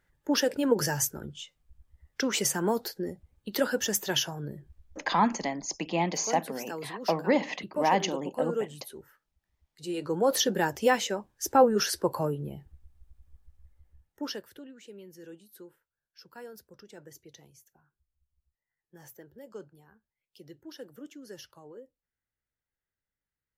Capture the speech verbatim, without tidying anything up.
Puszek nie mógł zasnąć. Czuł się samotny i trochę przestraszony. Continents began to separate. A rift gradually opened. Gdzie jego młodszy brat Jasio spał już spokojnie. Puszek wtulił się między rodziców, szukając poczucia bezpieczeństwa. Następnego dnia, kiedy Puszek wrócił ze szkoły,